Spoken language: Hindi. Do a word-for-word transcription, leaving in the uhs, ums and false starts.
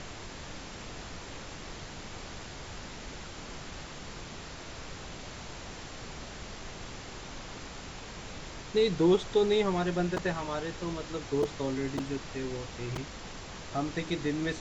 नहीं दोस्त तो नहीं हमारे बनते थे, हमारे तो मतलब दोस्त ऑलरेडी जो थे वो थे ही, हम थे कि दिन में